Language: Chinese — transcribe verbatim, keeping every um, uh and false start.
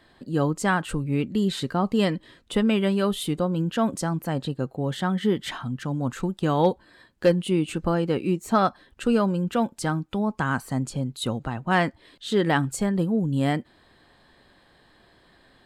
油价处于历史高点，全美仍有许多民众将在这个国殇日长周末出游。根据 Triple A 的预测，出游民众将多达三千九百万，是两千零五年